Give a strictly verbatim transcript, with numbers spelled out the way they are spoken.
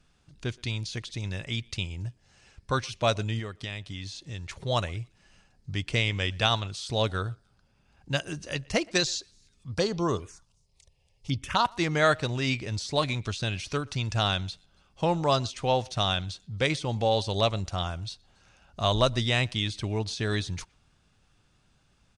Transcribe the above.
fifteen, sixteen, and eighteen, purchased by the New York Yankees in twenty, became a dominant slugger. Now, take this, Babe Ruth. He topped the American League in slugging percentage thirteen times, home runs twelve times, base on balls eleven times, uh, led the Yankees to World Series in